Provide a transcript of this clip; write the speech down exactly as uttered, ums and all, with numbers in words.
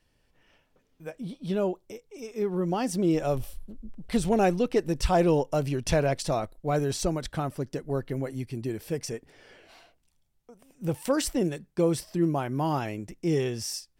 You know, it, it reminds me of, because when I look at the title of your TEDx talk, why there's so much conflict at work and what you can do to fix it, the first thing that goes through my mind is